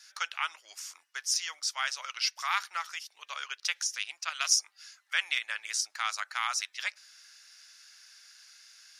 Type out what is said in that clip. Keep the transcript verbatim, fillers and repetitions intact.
könnt anrufen bzw. eure Sprachnachrichten oder eure Texte hinterlassen, wenn ihr in der nächsten Casa Kasi direkt